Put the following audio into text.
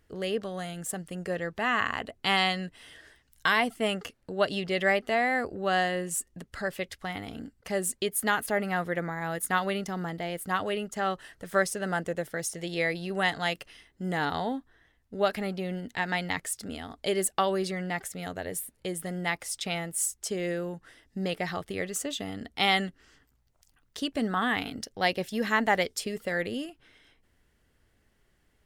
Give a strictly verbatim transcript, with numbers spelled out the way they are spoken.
labeling something good or bad. And I think what you did right there was the perfect planning, because it's not starting over tomorrow. It's not waiting till Monday. It's not waiting till the first of the month or the first of the year. You went like, no, what can I do at my next meal? It is always your next meal that is, is the next chance to make a healthier decision. And keep in mind, like if you had that at two thirty,